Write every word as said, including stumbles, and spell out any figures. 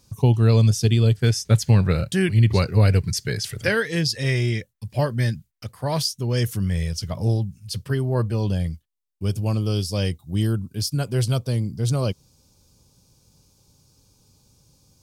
Cool grill in the city like this. That's more of a dude. You need wide, wide open space for that. There is a apartment across the way from me. It's like an old, it's a pre-war building with one of those like weird. It's not. There's nothing. There's no like